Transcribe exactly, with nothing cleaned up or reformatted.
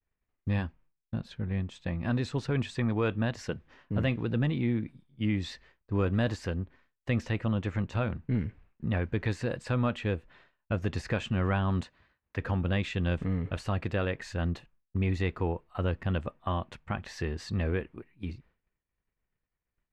Yeah, that's really interesting. And it's also interesting, the word medicine. Mm. I think with the minute you use the word medicine, things take on a different tone. Mm. You know, because so much of, of the discussion around the combination of, mm. of psychedelics and music or other kind of art practices, you know, it, you,